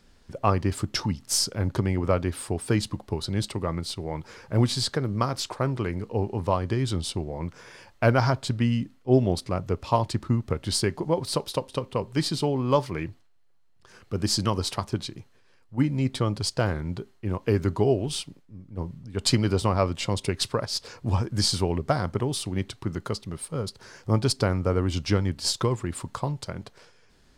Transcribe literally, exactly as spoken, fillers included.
idea for tweets and coming up with idea for Facebook posts and Instagram and so on, and which is kind of mad scrambling of, of ideas and so on. And I had to be almost like the party pooper to say, well, stop, stop, stop, stop. This is all lovely, but this is not a strategy. We need to understand, you know, a, the goals, you know, your team leader does not have the chance to express what this is all about, but also we need to put the customer first and understand that there is a journey of discovery for content.